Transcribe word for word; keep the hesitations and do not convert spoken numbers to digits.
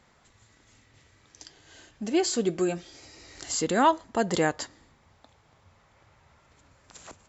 две судьбы сериал подряд